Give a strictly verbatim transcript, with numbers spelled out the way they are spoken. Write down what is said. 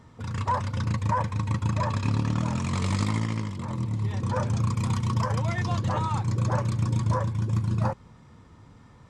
Don't worry about the dog.